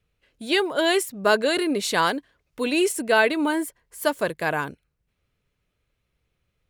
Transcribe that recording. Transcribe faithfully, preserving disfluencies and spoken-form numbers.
یم ٲسۍ بغٲرِ نشان پولیس گاڑِ منٛز سفر کران۔